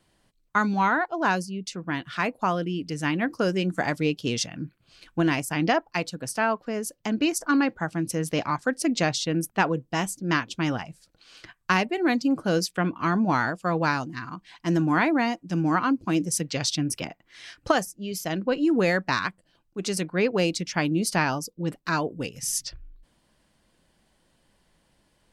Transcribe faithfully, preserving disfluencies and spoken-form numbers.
Armoire allows you to rent high-quality designer clothing for every occasion. When I signed up, I took a style quiz, and based on my preferences, they offered suggestions that would best match my life. I've been renting clothes from Armoire for a while now, and the more I rent, the more on point the suggestions get. Plus, you send what you wear back, which is a great way to try new styles without waste.